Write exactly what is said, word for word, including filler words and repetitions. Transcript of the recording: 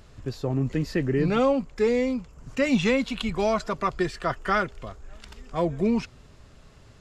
Pessoal, não tem segredo. Não tem. Tem gente que gosta para pescar carpa. Alguns